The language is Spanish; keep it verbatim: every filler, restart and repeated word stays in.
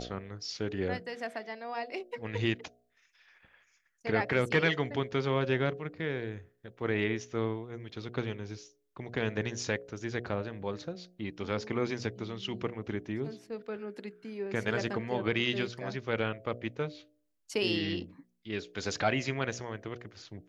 personas No, sería entonces esa ya no vale. un hit. Creo, ¿Será que creo que en sí? algún punto eso va a llegar porque eh, por ahí he visto en muchas ocasiones es como que venden insectos disecados en bolsas y tú sabes que los insectos son súper Son nutritivos, súper que nutritivos y venden la así como cantidad grillos, como si proteica. fueran papitas Sí, y, y es, pues es carísimo en este momento porque pues un